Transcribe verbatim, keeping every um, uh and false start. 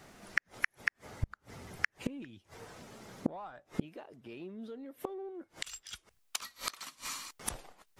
Hey, what? You got games on your phone?